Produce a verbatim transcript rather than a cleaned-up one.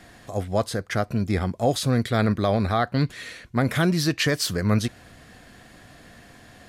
auf WhatsApp chatten, die haben auch so einen kleinen blauen Haken. Man kann diese Chats, wenn man sie